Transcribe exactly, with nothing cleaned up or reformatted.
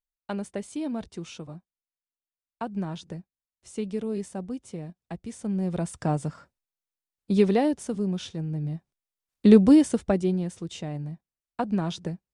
Анастасия Мартюшева. Однажды все герои и события, описанные в рассказах, являются вымышленными. Любые совпадения случайны. Однажды